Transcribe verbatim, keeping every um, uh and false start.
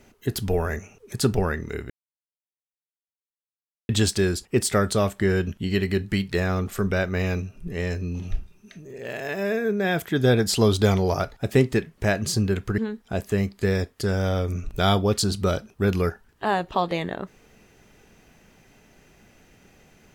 it's boring. It's a boring movie. It just is. It starts off good. You get a good beat down from Batman, and and after that it slows down a lot. I think that Pattinson did a pretty... Mm-hmm. I think that... Um, ah, what's his butt? Riddler. Uh, Paul Dano.